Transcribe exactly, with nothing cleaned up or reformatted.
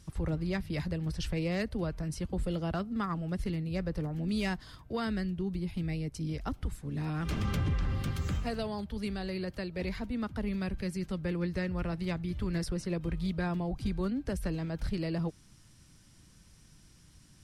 الرضيع في أحد المستشفيات والتنسيق في الغرض مع ممثل النيابة العمومية ومندوب حماية الطفولة. هذا وانتظم ليلة البارحة بمقر مركز طب الولدان والرضيع بتونس وسيلة بورقيبة موكب تسلمت خلاله